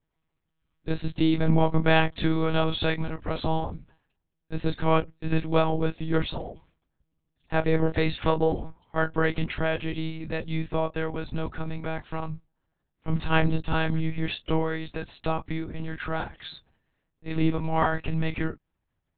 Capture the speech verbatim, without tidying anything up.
This is Steve, and welcome back to another segment of Press On. This is called Is It Well With Your Soul? Have you ever faced trouble, heartbreak, and tragedy that you thought there was no coming back from? From time to time you hear stories that stop you in your tracks. They leave a mark and make your